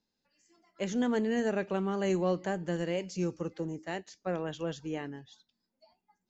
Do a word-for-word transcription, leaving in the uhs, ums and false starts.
És una manera de reclamar la igualtat de drets i oportunitats per a les lesbianes.